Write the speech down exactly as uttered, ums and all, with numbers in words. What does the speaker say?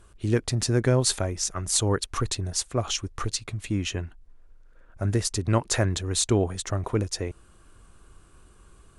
He looked into the girl's face and saw its prettiness flush with pretty confusion, and this did not tend to restore his tranquillity.